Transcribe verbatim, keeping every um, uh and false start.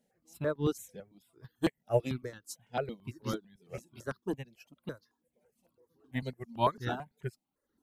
Servus, Servus. Aurel Merz. Hallo, Wie, wie, Freunde, wie, wie, wie sagt man denn in Stuttgart? Wie man guten Morgen Ja, sagt? Grüß,